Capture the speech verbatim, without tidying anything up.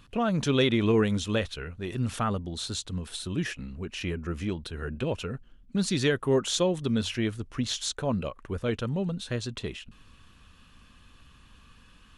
Applying to Lady Loring's letter the infallible system of solution which she had revealed to her daughter, Missus Eyrecourt solved the mystery of the priest's conduct without a moment's hesitation.